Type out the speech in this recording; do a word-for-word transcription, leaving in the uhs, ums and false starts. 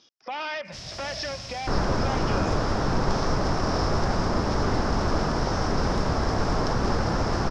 Five special guest passengers.